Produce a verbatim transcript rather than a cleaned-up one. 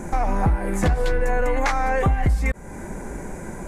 I tell her that I'm hot.